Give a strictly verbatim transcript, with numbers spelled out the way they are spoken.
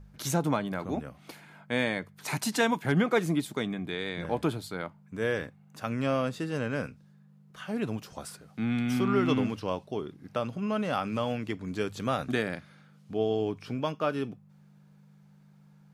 기사도 많이 나고. 그럼요. 예, 자칫 잘못 별명까지 생길 수가 있는데 네. 어떠셨어요? 네, 작년 시즌에는 타율이 너무 좋았어요. 음. 출루율도 너무 좋았고 일단 홈런이 안 나온 게 문제였지만 네. 뭐 중반까지